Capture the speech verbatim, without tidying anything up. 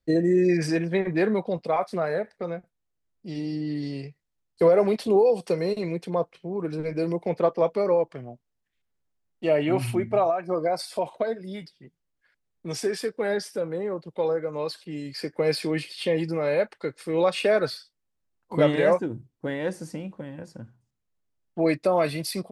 Eles, eles venderam meu contrato na época, né? E eu era muito novo também, muito imaturo. Eles venderam meu contrato lá pra Europa, irmão. E aí eu fui pra Uhum. lá jogar só com a Elite. Não sei se você conhece também outro colega nosso que você conhece hoje que tinha ido na época, que foi o Lacheras, o Gabriel. Conheço, conheço sim, conheço. Pô, então a gente se